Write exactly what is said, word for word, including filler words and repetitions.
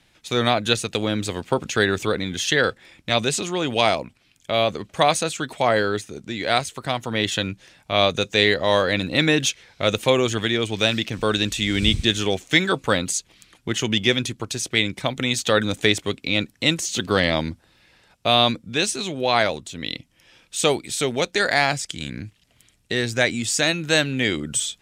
so they're not just at the whims of a perpetrator threatening to share. Now, this is really wild. Uh, the process requires that you ask for confirmation uh, that they are in an image. Uh, the photos or videos will then be converted into unique digital fingerprints, which will be given to participating companies starting with Facebook and Instagram. Um, this is wild to me. So, so what they're asking is that you send them nudes